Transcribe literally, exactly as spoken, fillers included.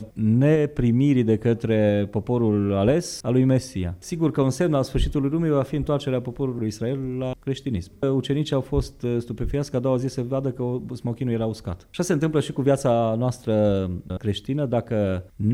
neprimirii de către poporul ales al lui Mesia. Sigur că un semn al sfârșitului lumii va fi întoarcerea poporului Israel la creștinism. Ucenicii au fost stupefiați că a doua zi să vadă că smochinul era uscat. Așa se întâmplă și cu viața noastră creștină. Dacă